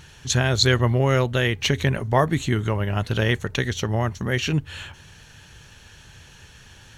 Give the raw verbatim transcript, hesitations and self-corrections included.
has their Memorial Day chicken barbecue going on today. For tickets or more information,